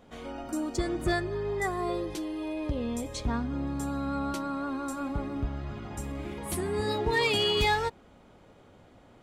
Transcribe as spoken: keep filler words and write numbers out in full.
古筝怎奈夜长，思维